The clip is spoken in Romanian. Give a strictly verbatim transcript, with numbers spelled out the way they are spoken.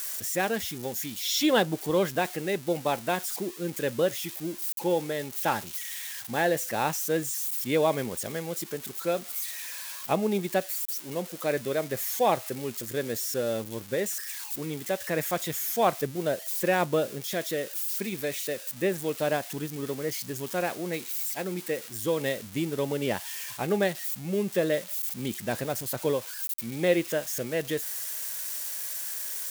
seară și vom fi și mai bucuroși dacă ne bombardați cu întrebări și cu comentarii. Mai ales că astăzi eu am emoții. Am emoții pentru că am un invitat, un om cu care doream de foarte multă vreme să vorbesc, un invitat care face foarte bună treabă în ceea ce privește dezvoltarea turismului românesc și dezvoltarea unei anumite zone din România, anume Muntele Mic. Dacă n-ați fost acolo, merită să mergeți.